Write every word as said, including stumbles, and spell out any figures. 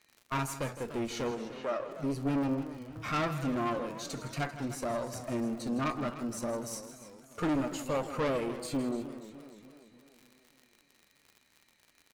aspect that they show in the show. These women have the knowledge to protect themselves and to not let themselves pretty much fall prey to